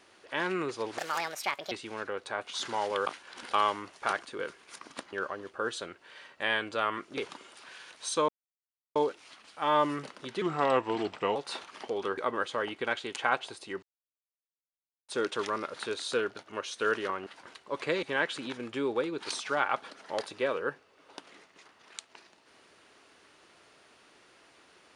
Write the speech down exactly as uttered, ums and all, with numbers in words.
and there's a little bit of on the strap in case you wanted to attach a smaller um, pack to it your, on your person. And um, yeah, so um, you do have a little belt holder. Um, or sorry, you can actually attach this to your to to run to sit a bit more sturdy on. Okay, you can actually even do away with the strap altogether.